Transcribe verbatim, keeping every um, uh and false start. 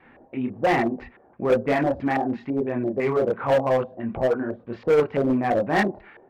event where Dennis, Matt, and Steven, they were the co-hosts and partners facilitating that event.